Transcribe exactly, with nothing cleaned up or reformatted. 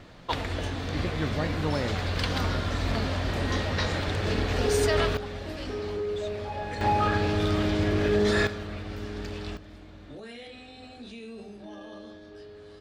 You think you're right in the way. Set up.